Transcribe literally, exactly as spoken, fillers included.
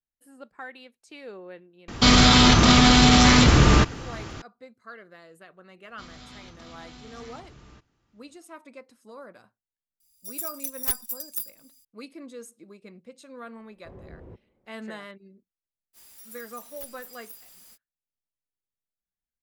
is a party of two, and you know, like a big part of that is that when they get on that train, they're like, you know what? We just have to get to Florida. We don't even have to play with the band. We can just we can pitch and run when we get there, and True. then there's a whole bunch like